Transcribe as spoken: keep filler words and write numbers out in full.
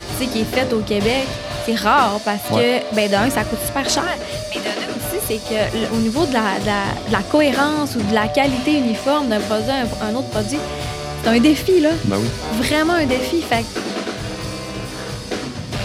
tu sais, qui est faite au Québec, c'est rare parce ouais. que, ben d'un, ça coûte super cher. Mais de deux aussi, c'est qu'au niveau de la, de, la, de la cohérence ou de la qualité uniforme d'un produit à un, un autre produit, c'est un défi, là. Ben oui. Vraiment un défi. Fait